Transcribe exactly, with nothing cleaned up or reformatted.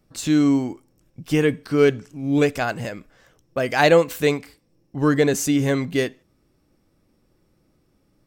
to get a good lick on him. Like, I don't think we're going to see him get